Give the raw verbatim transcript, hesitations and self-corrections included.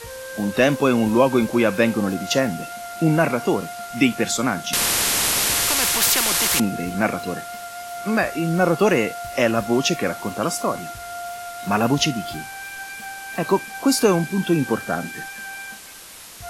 Un tempo e un luogo in cui avvengono le vicende, un narratore, dei personaggi. Come possiamo definire il narratore? Beh, il narratore è la voce che racconta la storia. Ma la voce di chi? Ecco, questo è un punto importante.